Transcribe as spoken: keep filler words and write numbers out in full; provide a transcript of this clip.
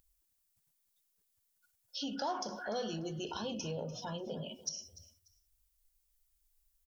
He got up early with the idea of finding it.